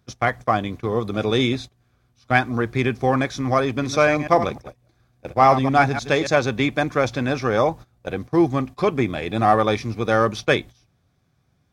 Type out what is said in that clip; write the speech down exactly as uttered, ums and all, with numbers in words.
his fact-finding tour of the Middle East, Scranton repeated for Nixon what he's been saying publicly, that while the United States has a deep interest in Israel, that improvement could be made in our relations with Arab states.